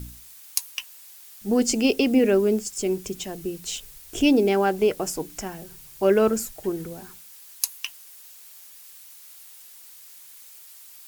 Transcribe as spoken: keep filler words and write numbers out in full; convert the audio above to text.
Buchgi ibiro winj chieng' tich abich. Kiny ne wadhi osuptal. Olor skundwa.